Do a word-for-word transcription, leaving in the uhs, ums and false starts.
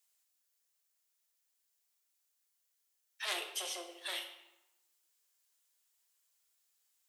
はい、写真、はい。